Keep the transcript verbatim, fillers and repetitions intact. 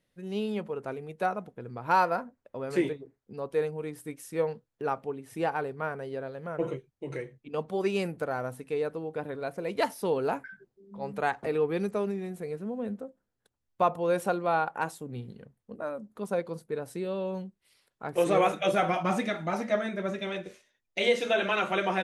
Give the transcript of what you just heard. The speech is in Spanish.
del niño, pero está limitada porque la embajada, obviamente, sí. no tienen jurisdicción la policía alemana, ella era alemana, okay, okay. y no podía entrar, así que ella tuvo que arreglársela ella sola contra el gobierno estadounidense en ese momento para poder salvar a su niño. Una cosa de conspiración. O sea, o sea básica, básicamente, básicamente, ella siendo alemana fue a la embajada